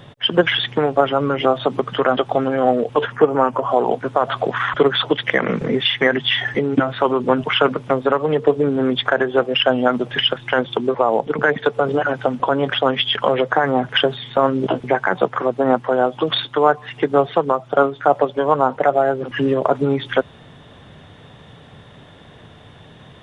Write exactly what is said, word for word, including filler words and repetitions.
Przede wszystkim uważamy, że osoby, które dokonują pod wpływem alkoholu wypadków, których skutkiem jest śmierć innej osoby bądź uszczerbek na zdrowiu, nie powinny mieć kary zawieszenia, jak dotychczas często bywało. Druga istotna zmiana to konieczność orzekania przez sąd zakazu prowadzenia pojazdu w sytuacji, kiedy osoba, która została pozbawiona prawa jazdy w administracji,